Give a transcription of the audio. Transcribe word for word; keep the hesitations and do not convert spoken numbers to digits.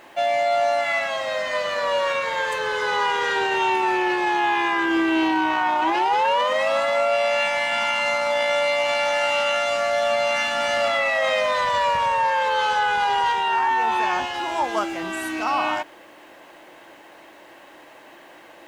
That is a cool looking Scott.